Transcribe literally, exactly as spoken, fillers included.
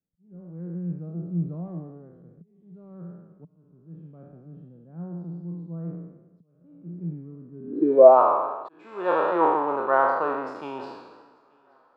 you know, where these other teams are, where their expectations are, what the position by position analysis looks like. So I think this can be really good to, uh, to truly have a feel for when the Browns play these teams.